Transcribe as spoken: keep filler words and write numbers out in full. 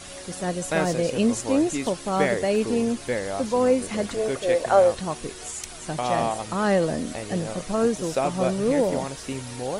To satisfy their instincts for father-baiting, cool, the boys had to include other topics, such um, as Ireland and, and the proposal for home rule. If you want to see more.